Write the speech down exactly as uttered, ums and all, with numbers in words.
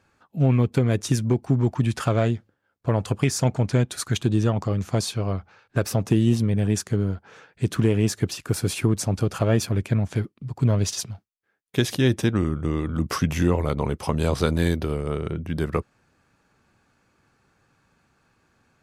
on automatise beaucoup, beaucoup du travail pour l'entreprise, sans compter tout ce que je te disais encore une fois sur euh, l'absentéisme et les risques euh, et tous les risques psychosociaux de santé au travail sur lesquels on fait beaucoup d'investissements. Qu'est-ce qui a été le, le, le plus dur là, dans les premières années de, du développement ?